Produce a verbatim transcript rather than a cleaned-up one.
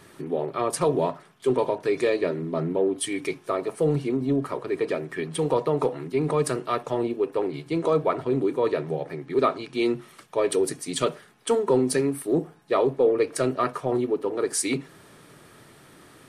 王亞秋話：中國各地嘅人民冒住極大嘅風險，要求佢哋嘅人權。中國當局唔應該鎮壓抗議活動，而應該允許每個人和平表達意見。該組織指出，中共政府有暴力鎮壓抗議活動嘅歷史。